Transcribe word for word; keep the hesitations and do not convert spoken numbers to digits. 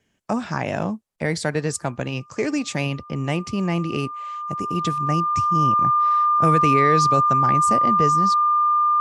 Ohio. Eric started his company, Clearly Trained, in nineteen ninety-eight at the age of nineteen. Over the years, both the mindset and business